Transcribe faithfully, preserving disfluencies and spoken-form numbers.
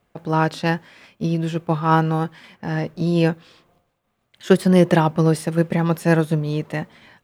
плаче, і їй дуже погано, е, і щось у неї трапилося, ви прямо це розумієте.